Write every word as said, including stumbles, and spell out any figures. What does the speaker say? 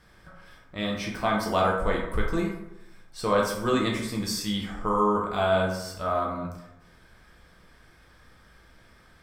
and she climbs the ladder quite quickly. So it's really interesting to see her as um,